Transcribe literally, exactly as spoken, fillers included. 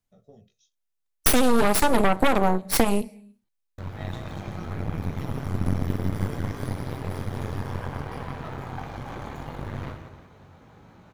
juntos. Sí, eso no me acuerdo, sí.